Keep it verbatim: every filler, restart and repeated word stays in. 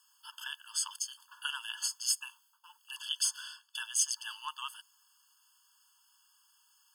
Après leur sortie, à l'inverse, Disney ou Netflix, qui investissent bien moins doivent